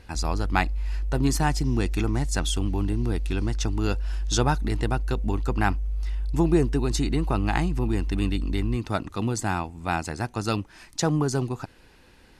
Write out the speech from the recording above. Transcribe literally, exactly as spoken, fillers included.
gió giật mạnh. Tầm nhìn xa trên mười ki lô mét, giảm xuống bốn đến mười ki lô mét trong mưa, gió Bắc đến Tây Bắc cấp bốn, cấp năm. Vùng biển từ Quảng Trị đến Quảng Ngãi, vùng biển từ Bình Định đến Ninh Thuận có mưa rào và rải rác có dông. Trong mưa dông có khả